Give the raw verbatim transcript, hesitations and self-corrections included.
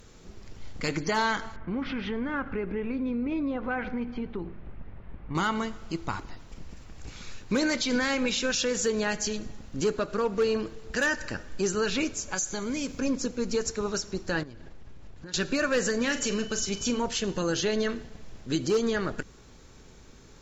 Когда муж и жена приобрели не менее важный титул – мамы и папы. Мы начинаем еще шесть занятий, где попробуем кратко изложить основные принципы детского воспитания. Наше первое занятие мы посвятим общим положениям, видениям,